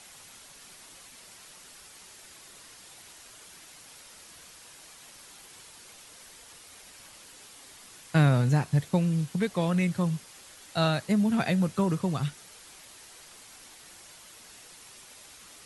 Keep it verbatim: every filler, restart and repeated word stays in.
Ờ, dạ thật không không biết có nên không. Ờ, em muốn hỏi anh một câu được không ạ?